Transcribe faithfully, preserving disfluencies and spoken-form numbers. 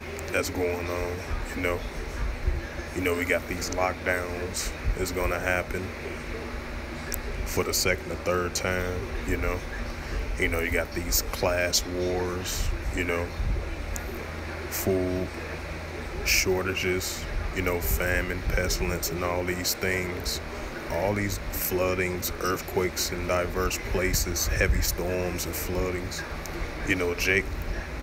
that's going on. You know, you know, we got these lockdowns. It's gonna happen for the second or third time. You know, you know, you got these class wars. You know, food shortages. You know, famine, pestilence, and all these things. All these floodings, earthquakes in diverse places, heavy storms and floodings. You know, Jake